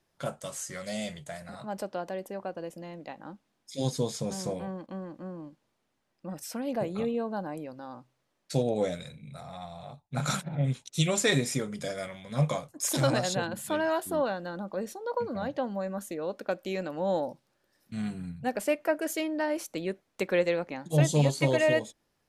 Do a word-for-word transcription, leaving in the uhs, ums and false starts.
かったっすよね、みたいな。まあちょっと当たり強かったですねみたいな。そうそうそううんうそんうんうん。まあそれ以う。外言いようがないよな。そうやねんな。なんか、気のせいですよ、みたいなのも、なんか、突き放しちゃうそうやな。みたそれはいし。そうやな。なんか、え、そんなことないと思いますよとかっていうのも、うん。なんかせっかく信頼して言ってくれてるわけやん。そそうれって言ってそうそうくれるそう。